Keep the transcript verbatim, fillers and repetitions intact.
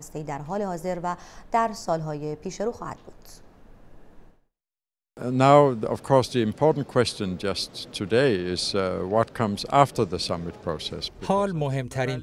در حال حاضر و در سالهای پیش رو خواهد بود. Now, of course, the important question just today is uh, what comes after the summit process. حال مهمترین